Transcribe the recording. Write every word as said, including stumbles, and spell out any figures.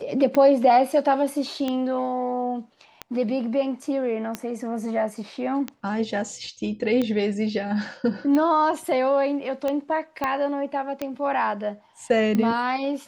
Depois dessa, eu tava assistindo The Big Bang Theory. Não sei se você já assistiu. Ai, já assisti três vezes já. Nossa, eu, ain- eu tô empacada na oitava temporada. Sério. Mas